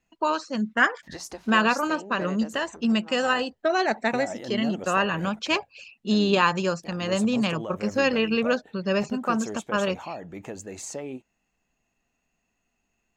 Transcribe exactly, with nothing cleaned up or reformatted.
puedo sentar, Just a me agarro first unas thing, but it doesn't palomitas come y from me the quedo heart. ahí toda la tarde, Yeah, si and quieren, none y of us toda thought la we had to noche, quit. y And adiós, que yeah, me we're den supposed to dinero, love porque eso de leer everybody, libros, but pues de vez en cuando hypocrites are está especially padre. hard because they say